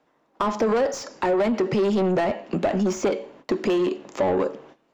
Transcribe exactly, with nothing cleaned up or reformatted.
Afterwards, I went to pay him back, but he said to pay it forward.